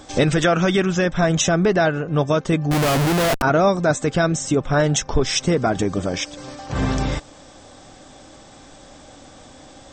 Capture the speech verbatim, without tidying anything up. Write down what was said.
انفجارهای روز پنجشنبه در نقاط گوناگون عراق دست کم سی و پنج کشته بر جای گذاشت.